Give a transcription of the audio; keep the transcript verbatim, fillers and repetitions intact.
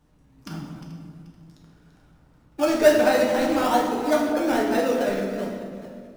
我哋近排睇馬係福音，今日係睇到第五度。